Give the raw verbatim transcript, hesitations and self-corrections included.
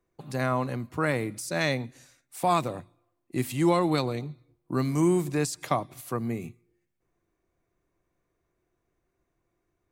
down and prayed, saying, Father, if you are willing, remove this cup from me.